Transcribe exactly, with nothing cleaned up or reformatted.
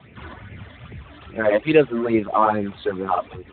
Alright, if he doesn't leave, I'm super hot.